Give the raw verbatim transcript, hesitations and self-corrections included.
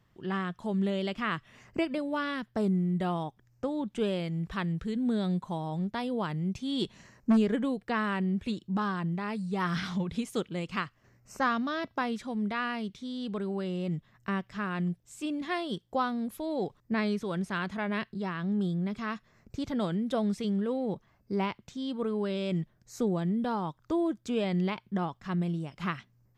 ลาคมเลยแหละค่ะเรียกได้ว่าเป็นดอกตู้เจนพันธุ์พื้นเมืองของไต้หวันที่มีฤดูกาลผลิบานได้ยาวที่สุดเลยค่ะสามารถไปชมได้ที่บริเวณอาคารซินไห่กวางฟู่ในสวนสาธารณะหยางหมิงนะคะที่ถนนจงซิงลู่และที่บริเวณสวนดอกตู้เจียนและดอกคาเมเลียค่ะ